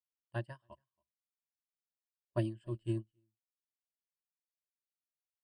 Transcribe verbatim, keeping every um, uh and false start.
大家好，欢迎收听